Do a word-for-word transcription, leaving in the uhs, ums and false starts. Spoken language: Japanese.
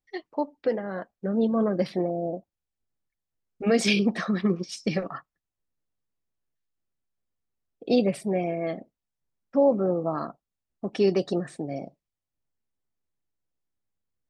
ポップな飲み物ですね。無人島にしては。いいですね。糖分は補給できますね。